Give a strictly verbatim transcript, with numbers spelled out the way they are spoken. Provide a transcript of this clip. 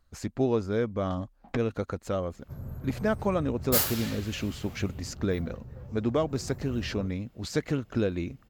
הסיפור הזה בפרק הקצר הזה. לפני הכל אני רוצה להתחיל עם איזשהו סוג של דיסקליימר. מדובר בסקר ראשוני, הוא סקר כללי,